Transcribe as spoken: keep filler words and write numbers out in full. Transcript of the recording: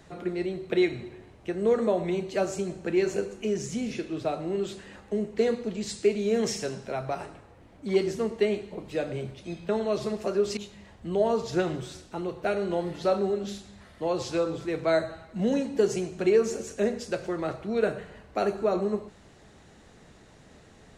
o primeiro emprego, que normalmente as empresas exigem dos alunos um tempo de experiência no trabalho, e eles não têm, obviamente. Então nós vamos fazer o seguinte, nós vamos anotar o nome dos alunos, nós vamos levar muitas empresas antes da formatura para que o aluno